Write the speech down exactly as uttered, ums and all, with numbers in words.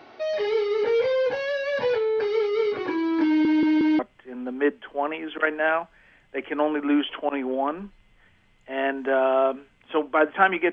In the mid twenties right now. They can only lose twenty-one. And uh, so by the time you get